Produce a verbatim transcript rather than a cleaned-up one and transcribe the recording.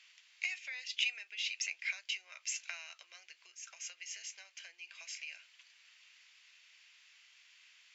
Airfares, gym memberships and car tune-ups are among the goods or services now turning costlier.